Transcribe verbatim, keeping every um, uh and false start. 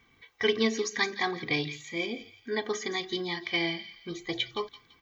Klidně zůstaň tam, kde jsi, nebo si najdi nějaké místečko,